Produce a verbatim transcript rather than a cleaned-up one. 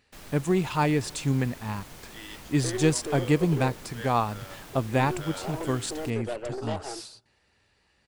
Every highest human act is just a giving back to God of that which He first gave to us.